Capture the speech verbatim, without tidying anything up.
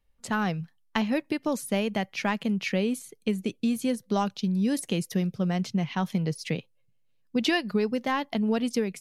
Time. I heard people say that track and trace is the easiest blockchain use case to implement in the health industry. Would you agree with that? And what is your experience?